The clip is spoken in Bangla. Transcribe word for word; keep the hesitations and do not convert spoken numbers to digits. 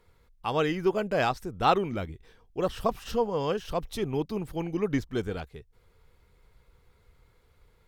আমার এই দোকানটায় আসতে দারুণ লাগে। ওরা সবসময় সবচেয়ে নতুন ফোনগুলো ডিসপ্লেতে রাখে।